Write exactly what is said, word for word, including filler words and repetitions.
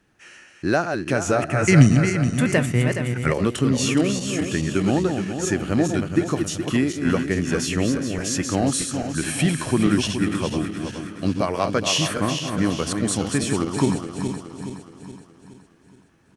La Casa Émilie. Tout à fait. Alors notre mission, suite à une demande, c'est vraiment de décortiquer l'organisation, la séquence, le fil chronologique des travaux. On ne parlera pas de chiffres, hein, mais on va se concentrer sur le comment.